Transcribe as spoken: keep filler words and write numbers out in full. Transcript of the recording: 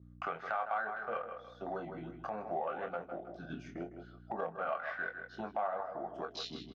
克沙巴日特是位于中国内蒙古自治区呼伦贝尔市新巴尔虎左旗